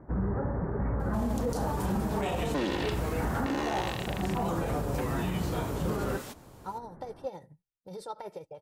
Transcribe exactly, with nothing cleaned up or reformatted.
哦，被骗？你是说被姐姐